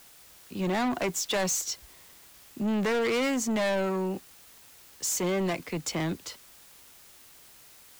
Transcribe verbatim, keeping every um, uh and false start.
You know, it's just, there is no sin that could tempt.